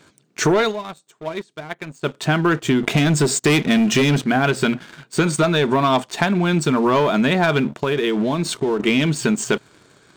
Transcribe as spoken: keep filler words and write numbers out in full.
Troy lost twice back in September to Kansas State and James Madison. Since then, they've run off ten wins in a row, and they haven't played a one-score game since September.